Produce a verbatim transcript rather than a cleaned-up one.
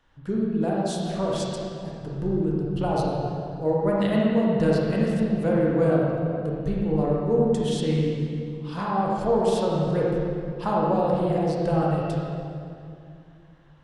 Good lads trust at the Bull in the Plaza, or when anyone does anything very well, the people are wont to say, "How wholesome Rip, how well he has done it."